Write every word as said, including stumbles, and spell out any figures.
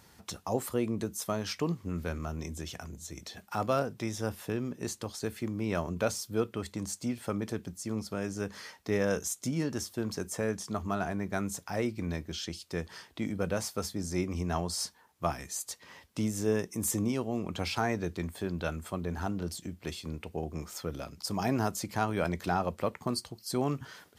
Aufregende zwei Stunden, wenn man ihn sich ansieht. Aber dieser Film ist doch sehr viel mehr und das wird durch den Stil vermittelt, beziehungsweise der Stil des Films erzählt nochmal eine ganz eigene Geschichte, die über das, was wir sehen, hinaus weist. Diese Inszenierung unterscheidet den Film dann von den handelsüblichen Drogenthrillern. Zum einen hat Sicario eine klare Plotkonstruktion